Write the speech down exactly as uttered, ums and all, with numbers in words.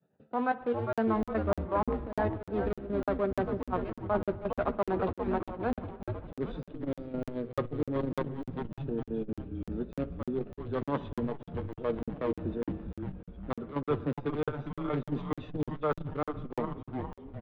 Komercyjnie mam tego błąd, jak i nie zagłębia się sami. Bardzo proszę o komentarz komentarzy. Przede wszystkim gratuluję zwycięstwa i odpowiedzialności, bo na przykład poprowadzimy cały tydzień na drugą defensywę. Staraliśmy się nie stracić bramki, bo